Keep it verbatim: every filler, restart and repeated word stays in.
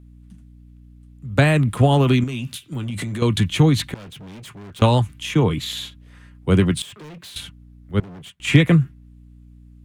bad quality meat when you can go to Choice Cuts Meats where it's all choice. Whether it's steaks, whether it's chicken,